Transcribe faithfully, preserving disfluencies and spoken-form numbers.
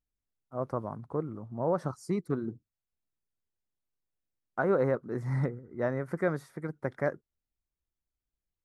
اه طبعا كله، ما هو شخصيته اللي... ايوه هي يعني الفكره مش فكره تك...